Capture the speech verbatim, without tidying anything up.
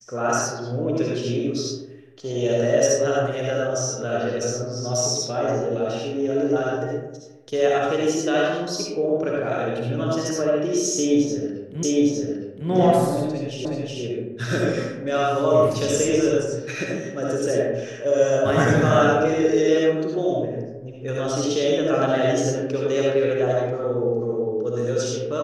clássicos muito antigos, que até, sei lá, vem da nossa, da geração dos nossos pais, eu acho, e olha lá, que é A Felicidade Não Se Compra, cara, de mil novecentos e quarenta e seis, velho. seis, velho. É Nossa. muito antigo, muito antigo. Minha avó tinha seis anos, mas tudo certo. Ah, mas me falaram que ele, ele é muito bom, velho. Eu não assisti ainda, tá na minha lista, porque eu dei a prioridade pro, pro Poderoso Chefão.